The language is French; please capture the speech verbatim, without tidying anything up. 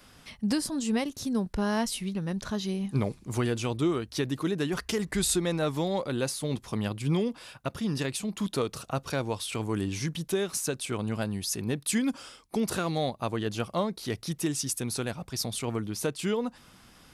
Deux sondes jumelles qui n'ont pas suivi le même trajet. Non, Voyager deux, qui a décollé d'ailleurs quelques semaines avant, la sonde première du nom, a pris une direction tout autre. Après avoir survolé Jupiter, Saturne, Uranus et Neptune, contrairement à Voyager un, qui a quitté le système solaire après son survol de Saturne,